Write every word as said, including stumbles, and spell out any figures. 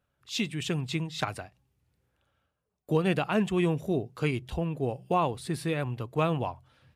戏剧圣经下载。国内的安卓用户可以通过 Wow C C M 的官网